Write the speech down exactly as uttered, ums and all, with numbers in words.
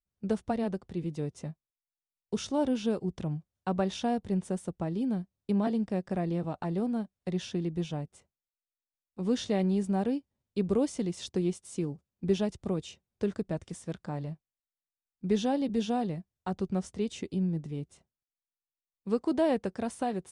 Да в порядок приведете. Ушла рыжая утром, а большая принцесса Полина и маленькая королева Алена решили бежать. Вышли они из норы и бросились, что есть сил, бежать прочь, только пятки сверкали. Бежали, бежали, а тут навстречу им медведь. «Вы куда это, красавица?»